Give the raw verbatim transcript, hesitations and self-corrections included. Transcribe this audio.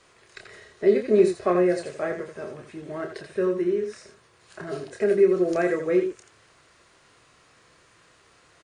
Now you can use polyester fiber fill if you want to fill these. Um, it's going to be a little lighter weight